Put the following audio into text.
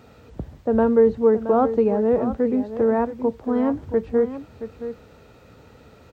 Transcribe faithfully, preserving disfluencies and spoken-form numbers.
The members worked well together and produced the radical plan for church